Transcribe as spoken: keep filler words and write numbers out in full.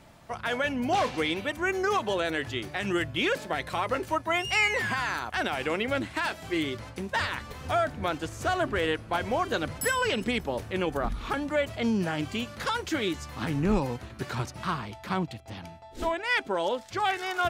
I went more green with renewable energy and reduced my carbon footprint in half. And I don't even have feet. In fact, Earth Month is celebrated by more than a billion people in over one hundred ninety countries. I know because I counted them. So in April, join in on